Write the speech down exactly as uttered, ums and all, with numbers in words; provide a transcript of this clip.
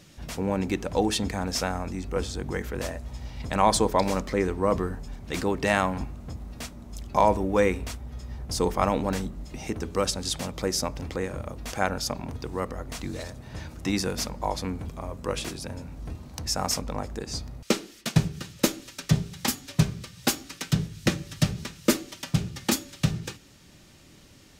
If I want to get the ocean kind of sound, these brushes are great for that. And also if I want to play the rubber, they go down all the way. So if I don't want to hit the brush and I just want to play something, play a, a pattern or something with the rubber, I can do that. But these are some awesome uh, brushes, and it sounds something like this.